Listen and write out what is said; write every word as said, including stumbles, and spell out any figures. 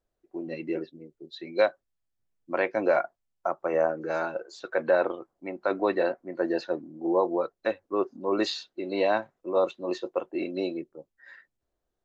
punya idealisme itu, sehingga mereka nggak apa ya nggak sekedar minta gue aja minta jasa gue buat eh lu nulis ini ya, lu harus nulis seperti ini gitu.